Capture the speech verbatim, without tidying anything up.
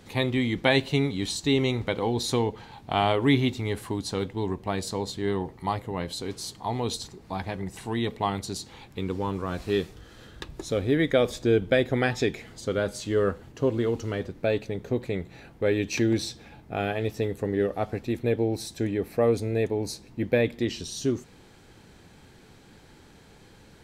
can do your baking, your steaming, but also uh, reheating your food, so it will replace also your microwave. So it's almost like having three appliances in the one right here. So here we got the Bake-O-Matic. So that's your totally automated baking and cooking, where you choose uh, anything from your aperitif nibbles to your frozen nibbles, your baked dishes, soup.